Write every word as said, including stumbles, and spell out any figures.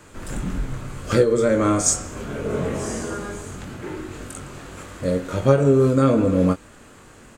おはようございます。えー、カファルナウムの